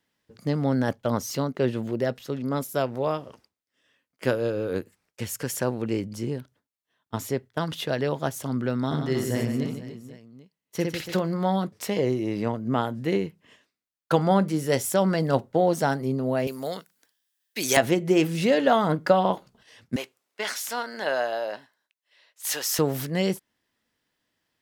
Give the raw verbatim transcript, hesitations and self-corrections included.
Tenait mon attention, que je voulais absolument savoir que qu'est-ce que ça voulait dire. En septembre, je suis allée au rassemblement des aînés. Tu sais, puis tout le monde, tu sais, ils ont demandé comment on disait ça, ménopause en Inuaïmoun. Puis il y avait des vieux là encore, mais personne euh, se souvenait.